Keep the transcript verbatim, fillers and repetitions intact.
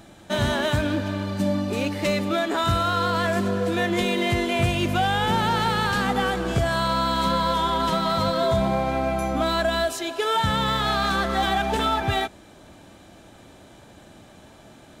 Ik geef mijn hart, mijn hele leven aan jou. Maar als ik later knoor ben...